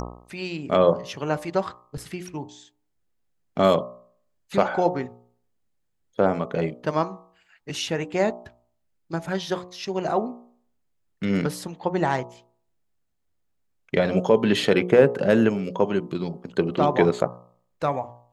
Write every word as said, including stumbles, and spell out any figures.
في اه شغلها فيه ضغط بس فيه فلوس، اه في صح. مقابل. فاهمك، ايوه. تمام. الشركات ما فيهاش ضغط الشغل قوي امم بس مقابل عادي. يعني مقابل الشركات اقل من مقابل البنوك، انت بتقول كده طبعا. صح؟ طبعا.